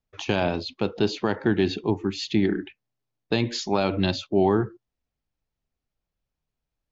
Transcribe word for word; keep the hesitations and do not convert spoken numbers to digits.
jazz, but this record is oversteered. Thanks, Loudness War.